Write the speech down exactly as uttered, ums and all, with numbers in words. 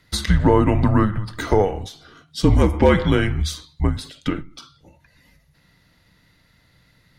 ride on the road with cars. Some have bike lanes, most don't.